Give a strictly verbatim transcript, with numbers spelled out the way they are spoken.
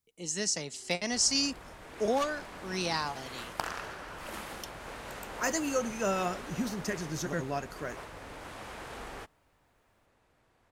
Is this a fantasy or reality? I think we go to uh, Houston, Texas deserves a lot of credit.